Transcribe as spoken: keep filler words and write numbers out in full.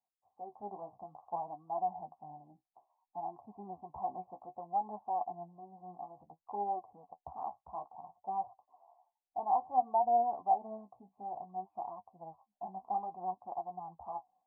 Sacred Wisdom for the Motherhood Journey. And I'm teaching this in partnership with the wonderful and amazing Elizabeth Gould, who is a past podcast guest, and also a mother, writer, teacher, and menstrual activist, and the former director of a nonprofit